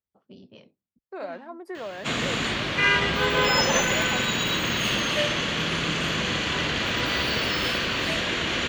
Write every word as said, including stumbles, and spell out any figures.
一点。对啊，他们这种人是